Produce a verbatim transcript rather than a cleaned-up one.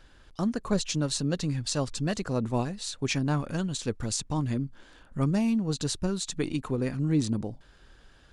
On the question of submitting himself to medical advice, which I now earnestly pressed upon him, Romayne was disposed to be equally unreasonable.